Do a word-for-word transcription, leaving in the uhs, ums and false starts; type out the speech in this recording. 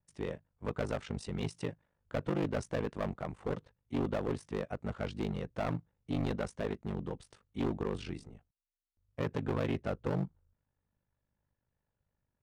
в оказавшемся месте, которые доставят вам комфорт и удовольствие от нахождения там и не доставят неудобств и угроз жизни. Это говорит о том,